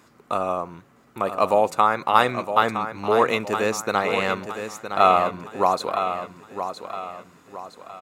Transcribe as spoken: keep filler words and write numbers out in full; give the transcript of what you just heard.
um, like um, of all time. I'm all I'm time, more I'm, into I'm, this I'm than I am, than I am um, Roswell. Um, Roswell. Um, Roswell.